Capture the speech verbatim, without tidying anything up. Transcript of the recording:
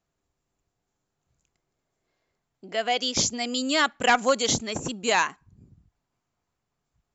Говоришь на меня, проводишь на себя.